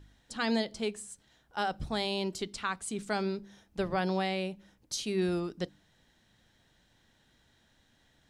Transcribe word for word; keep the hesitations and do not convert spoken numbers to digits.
Time that it takes a plane to taxi from the runway to the